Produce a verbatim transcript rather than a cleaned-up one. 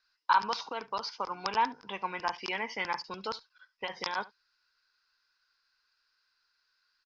Ambos cuerpos formulan recomendaciones en asuntos relacionados con la salud.